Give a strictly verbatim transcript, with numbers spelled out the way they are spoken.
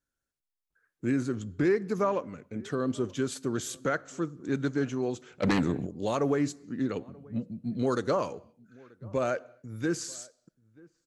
This is big development in terms of just the respect for individuals. I mean, a lot of ways, you know, more to go, but this